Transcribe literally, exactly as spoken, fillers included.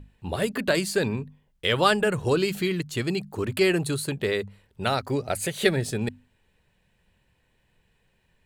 Mike Tyson Evander Holyfield చెవిని కొరికెయ్యడం చూస్తుంటే నాకు అసహ్యమేసింది.